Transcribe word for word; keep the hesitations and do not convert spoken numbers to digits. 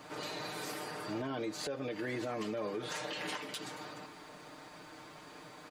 Now I need seven degrees on the nose.